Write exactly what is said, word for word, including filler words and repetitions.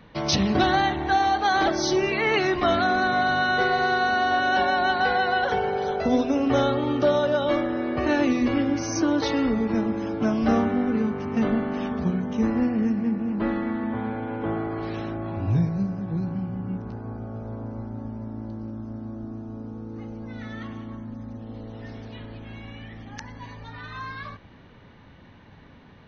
제발 떠나지 마. 오늘 난 너옆에 있어주면 난 노력해 볼게.